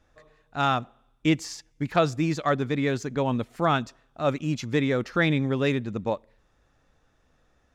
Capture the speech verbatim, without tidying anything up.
Uh, it's because these are the videos that go on the front of each video training related to the book.